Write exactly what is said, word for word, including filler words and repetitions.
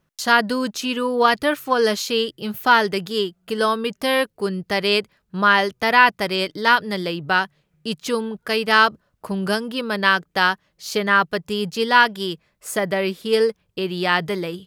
ꯁꯥꯗꯨ ꯆꯤꯔꯨ waterfall ꯑꯁꯤ ꯏꯝꯐꯥꯜꯗꯒꯤ kilometre ꯀꯨꯟꯇꯔꯦꯠ, mile ꯇꯔꯥꯇꯔꯦꯠ ꯂꯥꯞꯅ ꯂꯩꯕ ꯏꯆꯨꯝ ꯀꯩꯔꯥꯞ ꯈꯨꯡꯒꯪꯒꯤ ꯃꯅꯥꯛꯇ ꯁꯦꯅꯥꯄꯇꯤ ꯖꯤꯂꯥꯒꯤ ꯁꯗꯔ ꯍꯤꯜ ꯑꯦꯔꯤꯌꯥꯗ ꯂꯩ꯫